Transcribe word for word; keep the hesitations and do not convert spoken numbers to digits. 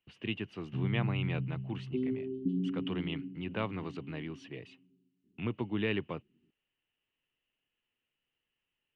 встретиться с двумя моими однокурсниками, с которыми недавно возобновил связь. Мы погуляли по